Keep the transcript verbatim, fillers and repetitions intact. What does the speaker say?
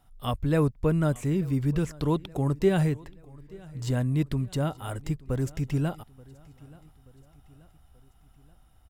आपल्या उत्पन्नाचे विविध स्रोत कोणते आहेत, ज्यांनी तुमच्या आर्थिक परिस्थितीला